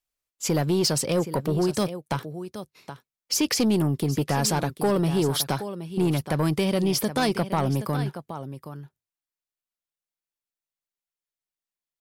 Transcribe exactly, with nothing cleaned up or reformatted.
Sillä viisas eukko puhui totta. Siksi minunkin pitää saada kolme hiusta, niin että voin tehdä niistä taikapalmikon.